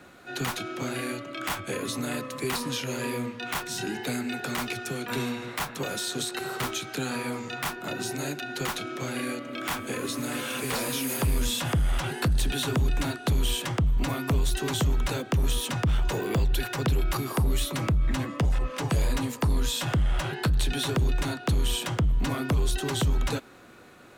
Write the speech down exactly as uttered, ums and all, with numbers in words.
Кто тут поет? Я знаю весь наш район. Залетаем на конки в твой дом. Твоя соска хочет район. Она знает, кто тут поет. Я знаю весь наш район. Как тебя зовут на тусе? Мой голос, твой звук, допустим. Увел твоих подруг и хуй с ним. Мне похуй, похуй, я не в курсе. Как тебя зовут на тусе? Мой голос, твой звук, да.